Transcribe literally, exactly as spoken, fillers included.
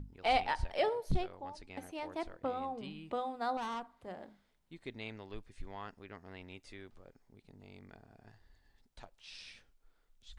You'll é, see in a second. Eu não sei so, como, again, assim, até pão, pão na lata. You could name the loop if you want. We don't really need to, but we can name uh, touch.